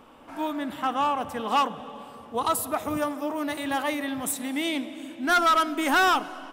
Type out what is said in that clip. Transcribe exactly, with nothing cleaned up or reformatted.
من حضارة الغرب وأصبحوا ينظرون إلى غير المسلمين نظر انبهار.